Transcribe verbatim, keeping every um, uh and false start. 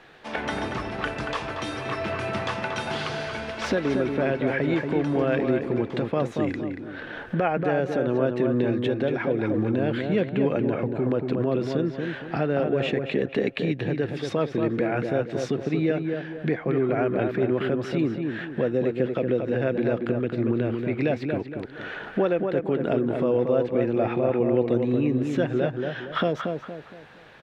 سليم الفهد يحييكم وإليكم التفاصيل. بعد سنوات من الجدل حول المناخ، يبدو أن حكومة موريسون على وشك تأكيد هدف صافي الانبعاثات الصفرية بحلول عام ألفين وخمسين، وذلك قبل الذهاب إلى قمة المناخ في غلاسكو. ولم تكن المفاوضات بين الأحرار والوطنيين سهلة، خاصة